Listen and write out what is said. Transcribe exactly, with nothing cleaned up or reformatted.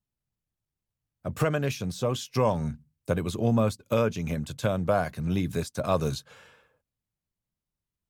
A premonition so strong that it was almost urging him to turn back and leave this to others.